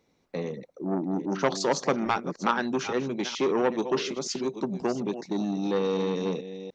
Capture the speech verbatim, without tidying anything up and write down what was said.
آه، و- و- وشخص اصلا ما, ما عندوش علم بالشيء، هو بيخش بس بيكتب برومبت لل